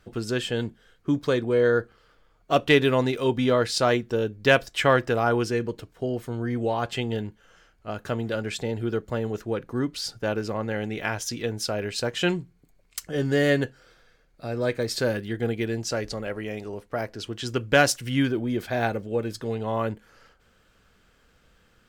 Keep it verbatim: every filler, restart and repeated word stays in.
position, who played where, updated on the O B R site, the depth chart that I was able to pull from rewatching and uh, coming to understand who they're playing with what groups. That is on there in the Ask the Insider section. And then, uh, like I said, you're going to get insights on every angle of practice, which is the best view that we have had of what is going on.